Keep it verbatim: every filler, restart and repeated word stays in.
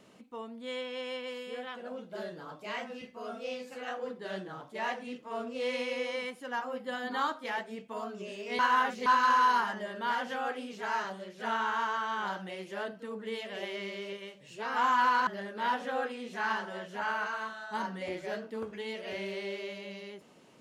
Pommier, sur la route de Nantes, il y a dix pommiers, sur la route de Nantes, il y a dix pommiers, sur la route de Nantes, il y a dix pommiers. Ma Jeanne, ma jolie Jeanne, jamais je ne t'oublierai. Jeanne, ma jolie Jeanne, jamais je ne t'oublierai.